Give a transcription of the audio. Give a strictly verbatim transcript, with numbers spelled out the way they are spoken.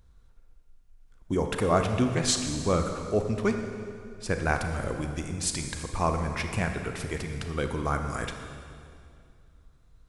"We ought to go out and do rescue work, oughtn't we?" said Latimer, with the instinct of a parliamentary candidate for getting into the local limelight.